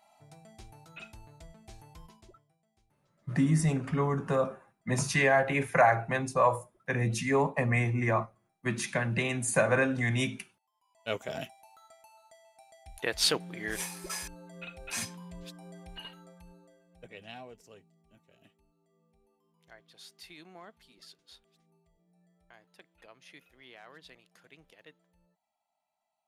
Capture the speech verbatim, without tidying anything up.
These include the Mischiati fragments of Reggio Emilia, which contain several unique... Okay. Yeah, it's so weird. Okay, now it's like... Okay. Alright, just two more pieces. Alright, it took Gumshoe three hours and he couldn't get it